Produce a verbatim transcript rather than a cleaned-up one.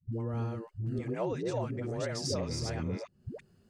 You know it's on before exercise.